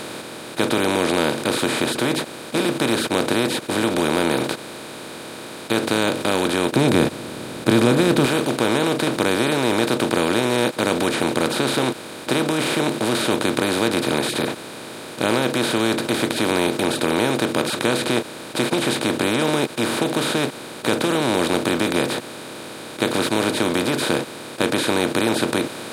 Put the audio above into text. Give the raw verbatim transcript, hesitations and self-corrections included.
который можно осуществить или пересмотреть в любой момент. Эта аудиокнига предлагает уже упомянутый проверенный метод управления рабочим процессом, требующим высокой производительности. Она описывает эффективные инструменты, подсказки, технические приемы и фокусы, к которым можно прибегать. Как вы сможете убедиться, описанные принципы